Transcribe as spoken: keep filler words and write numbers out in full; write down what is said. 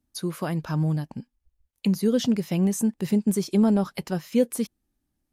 zu vor ein paar Monaten. In syrischen Gefängnissen befinden sich immer noch etwa vierzig